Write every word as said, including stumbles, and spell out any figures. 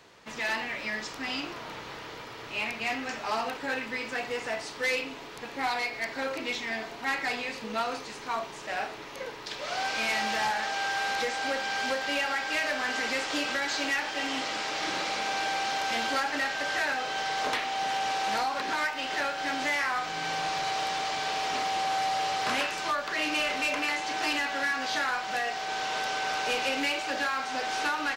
She's got her ears clean. And again, with all the coated breeds like this, I've sprayed the product, a coat conditioner. The product I use most is called Stuff. And uh, just with, with the, like the other ones, I just keep brushing up and, and fluffing up the coat. And all the cottony coat comes out. Makes for a pretty big mess to clean up around the shop, but it, it makes the dogs look so much